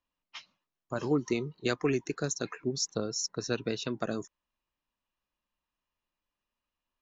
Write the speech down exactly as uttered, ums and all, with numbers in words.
Per últim, hi ha polítiques de clústers que serveixen per a enfortir